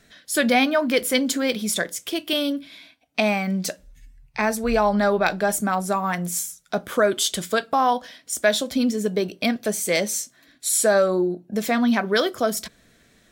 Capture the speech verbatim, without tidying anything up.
So Daniel gets into it. He starts kicking. And as we all know about Gus Malzahn's approach to football, special teams is a big emphasis. So the family had really close ties.